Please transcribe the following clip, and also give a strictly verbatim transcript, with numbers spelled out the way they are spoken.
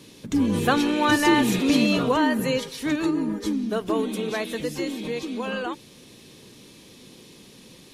Someone asked me, was it true? The voting rights of the district were long.